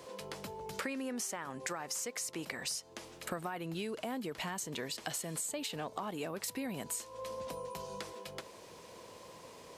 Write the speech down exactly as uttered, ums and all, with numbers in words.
Premium sound drives six speakers, providing you and your passengers a sensational audio experience.